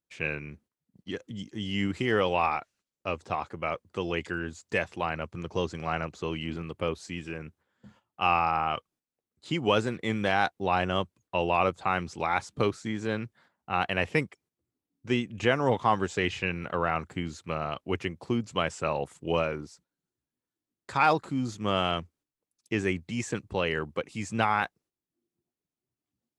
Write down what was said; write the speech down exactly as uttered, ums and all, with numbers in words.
you, you hear a lot of talk about the Lakers' death lineup and the closing lineups they'll use in the postseason. Uh, he wasn't in that lineup a lot of times last postseason. Uh, and I think the general conversation around Kuzma, which includes myself, was Kyle Kuzma is a decent player, but he's not